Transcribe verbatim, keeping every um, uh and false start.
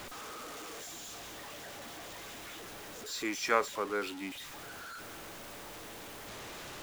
Сейчас, подождите.